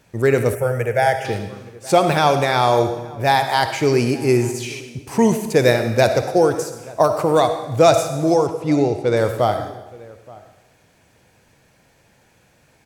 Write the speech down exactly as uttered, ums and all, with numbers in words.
rid of affirmative action, somehow now that actually is proof to them that the courts are corrupt, thus more fuel for their fire.